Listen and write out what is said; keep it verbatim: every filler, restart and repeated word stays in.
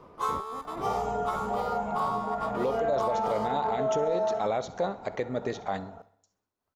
L'òpera es va estrenar a Anchorage, Alaska, aquest mateix any.